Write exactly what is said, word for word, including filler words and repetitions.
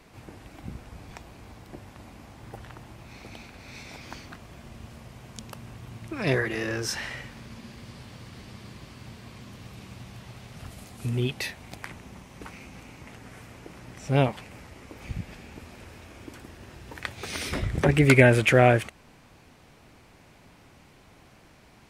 There it is. Neat. So, I'll give you guys a try.